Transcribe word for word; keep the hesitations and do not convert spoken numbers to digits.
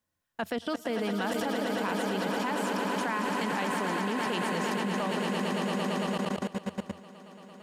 Officials say they must have the capacity to test, track, and isolate new cases to control them.